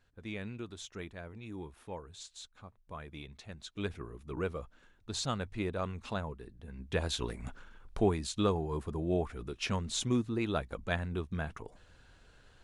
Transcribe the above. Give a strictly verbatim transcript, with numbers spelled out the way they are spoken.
At the end of the straight avenue of forests cut by the intense glitter of the river, the sun appeared unclouded and dazzling, poised low over the water that shone smoothly like a band of metal.